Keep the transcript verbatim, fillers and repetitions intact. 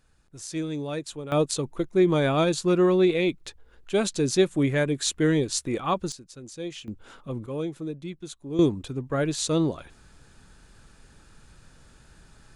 The ceiling lights went out so quickly my eyes literally ached, just as if we had experienced the opposite sensation of going from the deepest gloom to the brightest sunlight.